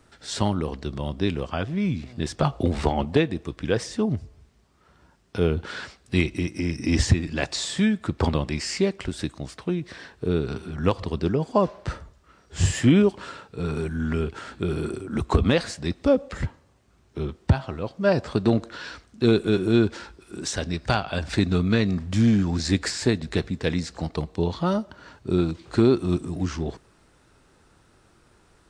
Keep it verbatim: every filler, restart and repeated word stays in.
sans leur demander leur avis, n'est-ce pas? On vendait des populations. Euh, et, et, et c'est là-dessus que pendant des siècles s'est construit euh, l'ordre de l'Europe, sur euh, le, euh, le commerce des peuples euh, par leurs maîtres. Donc, euh, euh, ça n'est pas un phénomène dû aux excès du capitalisme contemporain euh, que euh, au jour